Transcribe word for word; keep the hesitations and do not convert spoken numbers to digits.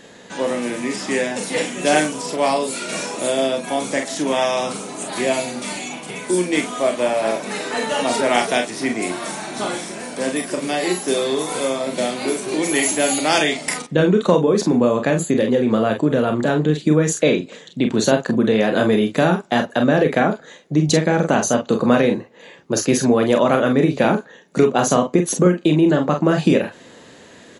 orang Indonesia dan soal uh, kontekstual yang unik pada masyarakat di sini. Jadi karena itu uh, dangdut unik dan menarik. Dangdut Cowboys membawakan setidaknya lima lagu dalam Dangdut U S A di Pusat Kebudayaan Amerika at America di Jakarta Sabtu kemarin. Meski semuanya orang Amerika, grup asal Pittsburgh ini nampak mahir.